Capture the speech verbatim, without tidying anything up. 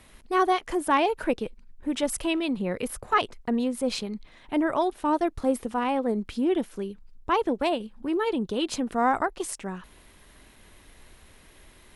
Now that Keziah Cricket, who just came in here, is quite a musician, and her old father plays the violin beautifully. By the way, we might engage him for our orchestra.